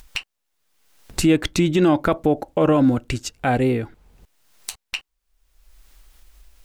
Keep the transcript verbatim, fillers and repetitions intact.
Tiek tijno kapok oromo tich ariyo.